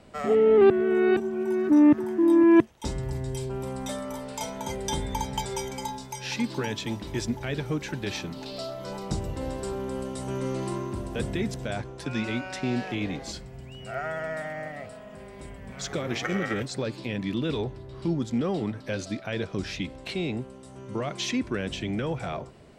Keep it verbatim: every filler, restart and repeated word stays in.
Sheep ranching is an Idaho tradition that dates back to the eighteen eighties. Scottish immigrants like Andy Little, who was known as the Idaho Sheep King, brought sheep ranching know-how